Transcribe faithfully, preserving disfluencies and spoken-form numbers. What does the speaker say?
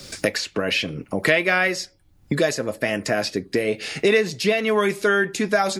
expression. Okay, guys? You guys have a fantastic day. It is January third, two thousand